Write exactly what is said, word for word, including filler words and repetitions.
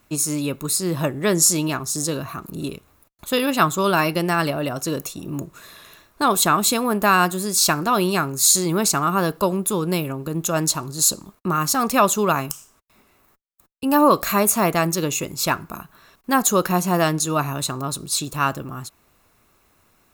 其实也不是很认识营养师这个行业，所以就想说来跟大家聊一聊这个题目。那我想要先问大家，就是想到营养师，你会想到他的工作内容跟专长是什么？马上跳出来应该会有开菜单这个选项吧。那除了开菜单之外，还有想到什么其他的吗？